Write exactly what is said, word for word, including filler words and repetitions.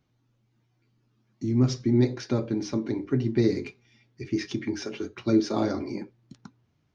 You must be mixed up in something pretty big if he's keeping such a close eye on you.